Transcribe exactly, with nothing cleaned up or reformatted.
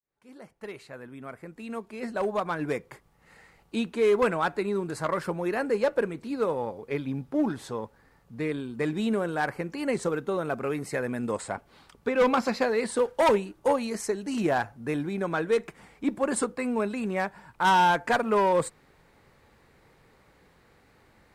que es la estrella del vino argentino, que es la uva Malbec, y que, bueno, ha tenido un desarrollo muy grande y ha permitido el impulso del, del vino en la Argentina y sobre todo en la provincia de Mendoza. Pero más allá de eso, hoy, hoy es el día del vino Malbec y por eso tengo en línea a Carlos